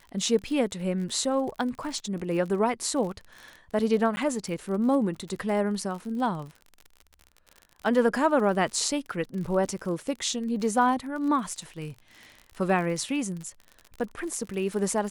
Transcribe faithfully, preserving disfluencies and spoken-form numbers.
and she appeared to him so unquestionably of the right sort that he did not hesitate for a moment to declare himself in love. Under the cover of that sacred and poetical fiction he desired her masterfully, for various reasons, but principally for the satisfaction